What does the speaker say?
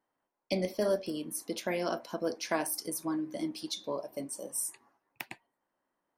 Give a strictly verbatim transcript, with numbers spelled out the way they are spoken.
In the Philippines, betrayal of public trust is one of the impeachable offenses.